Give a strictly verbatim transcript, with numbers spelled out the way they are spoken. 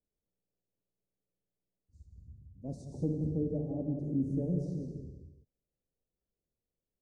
Was kommt heute Abend im Fernsehen?